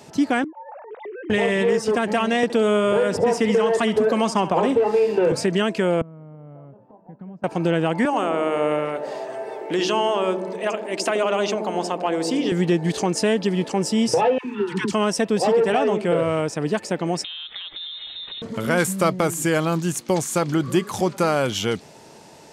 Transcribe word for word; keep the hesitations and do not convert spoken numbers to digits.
Si, quand même. Les, les sites internet euh, spécialisés en trail et tout commencent à en parler. Donc c'est bien que ça commence à prendre de l'envergure. Euh, les gens euh, extérieurs à la région commencent à en parler aussi. J'ai vu des, du trente-sept, j'ai vu du trente-six, du quatre-vingt-sept aussi qui était là. Donc euh, ça veut dire que ça commence. Reste à passer à l'indispensable décrotage.